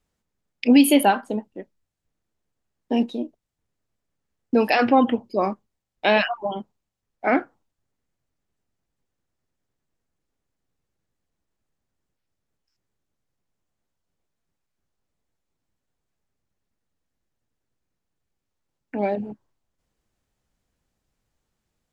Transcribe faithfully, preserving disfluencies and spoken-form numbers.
Oui, c'est ça, c'est Mercure. Ok. Donc, un point pour toi. Euh, un point. Hein? Ouais.